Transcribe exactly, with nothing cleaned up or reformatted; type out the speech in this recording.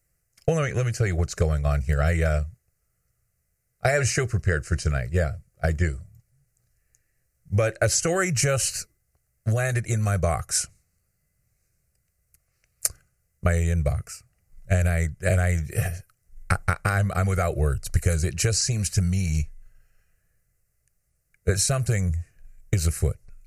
Well, let me, let me tell you what's going on here. I, uh, I have a show prepared for tonight. Yeah, I do. But a story just landed in my box. My inbox. And I, and I, I, I'm, I'm without words because it just seems to me that something is afoot.